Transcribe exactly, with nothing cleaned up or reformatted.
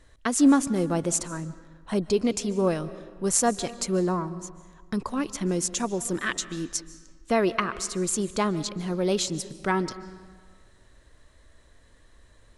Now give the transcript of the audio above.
As you must know by this time, Her Dignity Royal was subject to alarms, and quite her most troublesome attribute, very apt to receive damage in her relations with Brandon.